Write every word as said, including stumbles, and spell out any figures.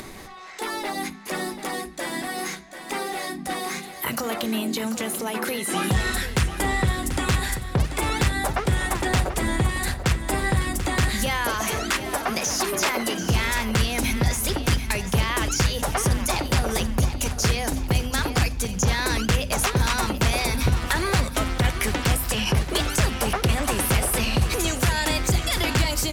Act like an angel, dressed like crazy. 내 심장의 양님 너 씨피알같이 손대면 like 피카츄 백만 볼트 전기 is pumping I'm all about capacity 미쳐도 candy sassy 누가 내 자가를 강신